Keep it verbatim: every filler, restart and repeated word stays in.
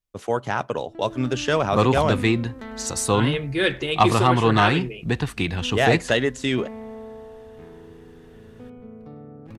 Before Capital. Welcome to the show. How's it going? David Sasson. I am good. Thank you so much for having me. בתפקיד השופט. Yeah, excited to